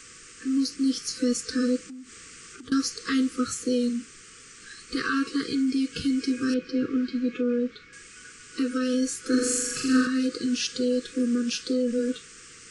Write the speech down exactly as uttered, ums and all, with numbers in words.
Du musst nichts festhalten, du darfst einfach sehen. Der Adler in dir kennt die Weite und die Geduld. Er weiß, dass Klarheit entsteht, wenn man still wird.